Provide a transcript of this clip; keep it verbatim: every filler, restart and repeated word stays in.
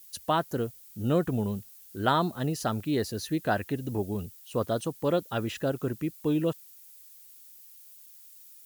पात्र, नट म्हुणून, लांब आनी सामकी येसस्वी कारकीर्द भोगून, स्वताचो परत आविश्कार करपी पयलो